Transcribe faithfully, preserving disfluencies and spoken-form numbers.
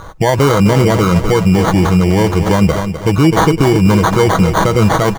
While there are many other important issues in the world's agenda, the Greek Cypriot administration of southern South